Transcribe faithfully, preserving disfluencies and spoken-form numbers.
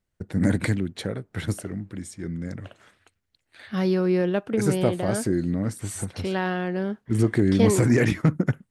De tener que luchar, pero ser un prisionero. Ay, obvio, la Esa está primera. fácil, ¿no? Esta está fácil. Claro. Es lo que vivimos a ¿Quién? diario.